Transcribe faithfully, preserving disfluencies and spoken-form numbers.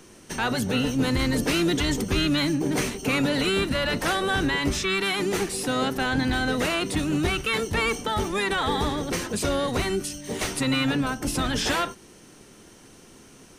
I was beaming and his beamer just beaming. Can't believe that I caught my man cheating. So I found another way to make him pay for it all. So I went to Neiman Marcus on a shop